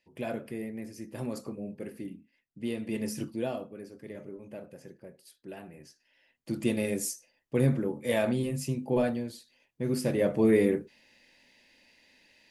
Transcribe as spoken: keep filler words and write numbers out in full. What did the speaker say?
Claro que necesitamos como un perfil bien, bien estructurado, por eso quería preguntarte acerca de tus planes. Tú tienes, por ejemplo, eh, a mí en cinco años me gustaría poder